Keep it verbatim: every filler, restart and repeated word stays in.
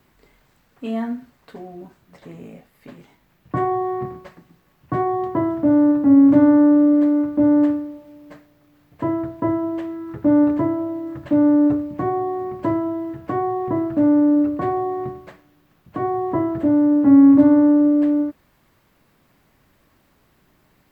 En, to, tre, fire.